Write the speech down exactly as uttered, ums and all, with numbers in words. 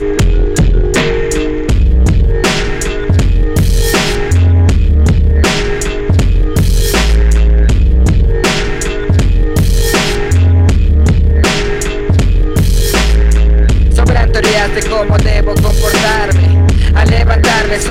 Sobre autoridad de cómo debo comportarme al levantarme.